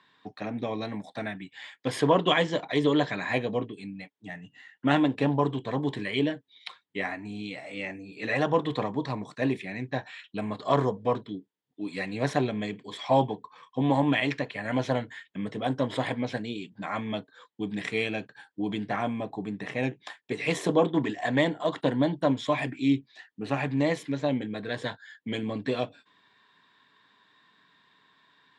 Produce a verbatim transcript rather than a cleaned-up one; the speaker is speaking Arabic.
والكلام ده والله أنا مقتنع بيه. بس برضه عايز عايز أقول لك على حاجة برضه، إن يعني مهمًا كان برضه ترابط العيلة، يعني يعني العيلة برضه ترابطها مختلف. يعني أنت لمّا تقرّب برضه، ويعني مثلًا لمّا يبقوا صحابك هم، هم عيلتك. يعني أنا مثلًا لمّا تبقى أنت مصاحب مثلًا إيه، ابن عمك وابن خالك وبنت عمك وبنت خالك، بتحس برضه بالأمان أكتر ما أنت مصاحب إيه، مصاحب ناس مثلًا من المدرسة، من المنطقة.